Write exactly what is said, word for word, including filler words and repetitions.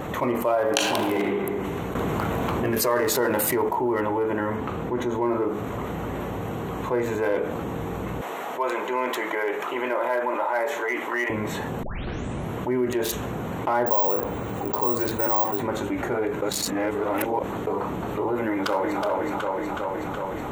twenty-five and twenty-eight. And it's already starting to feel cooler in the living room, which is one of the places that wasn't doing too good. Even though it had one of the highest rate readings, we would just eyeball it and close this vent off as much as we could, but never on the, the living room was always, always, always, always, always, always.